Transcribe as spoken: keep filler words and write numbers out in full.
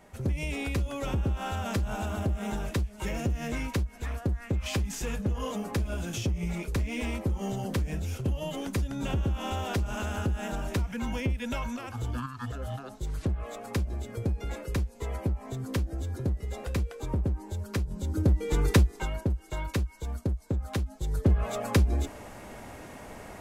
me right, yeah. She said no, cause she ain't going home tonight. I've been waiting all night.